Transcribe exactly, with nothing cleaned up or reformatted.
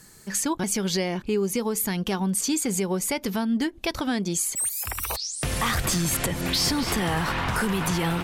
sur Gers et au zéro cinq quarante-six zéro sept vingt-deux quatre-vingt-dix. Artistes, chanteurs, comédiens,